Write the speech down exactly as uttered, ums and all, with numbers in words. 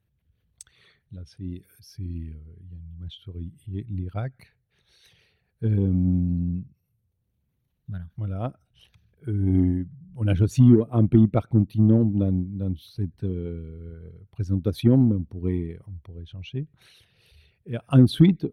Là, c'est, c'est, euh, il y a une image sur l'Irak. Euh, voilà. Voilà. Euh, on a choisi un pays par continent dans, dans cette euh, présentation, mais on pourrait, on pourrait changer. Et ensuite,